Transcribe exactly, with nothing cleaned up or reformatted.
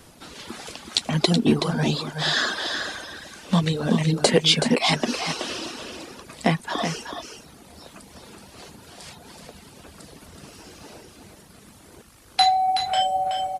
And don't you worry. Mummy won't let him touch you again. Ever, ever.